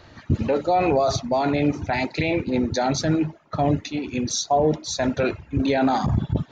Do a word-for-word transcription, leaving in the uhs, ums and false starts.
Dugan was born in Franklin in Johnson County in south central Indiana.